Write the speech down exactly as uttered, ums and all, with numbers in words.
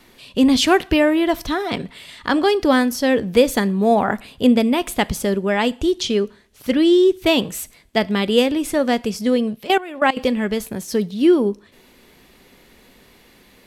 in a short period of time? I'm going to answer this and more in the next episode, where I teach you three things that Marieli Silvetti is doing very right in her business so you